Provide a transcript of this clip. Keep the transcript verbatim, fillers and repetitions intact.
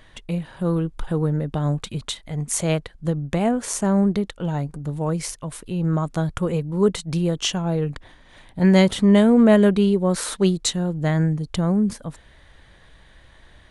a whole poem about it and said the bell sounded like the voice of a mother to a good dear child, and that no melody was sweeter than the tones of